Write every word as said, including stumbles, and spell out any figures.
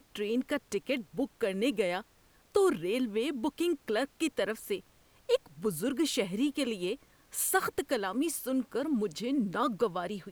Train کا ticket book کرنے گیا تو ریلوے بکنگ کلرک کی طرف سے ایک بزرگ شہری کے لیے سخت کلامی سن کر مجھے ناگواری ہوئی۔